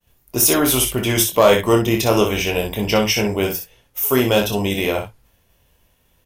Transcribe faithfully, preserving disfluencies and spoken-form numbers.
The series was produced by Grundy Television in conjunction with Fremantle Media.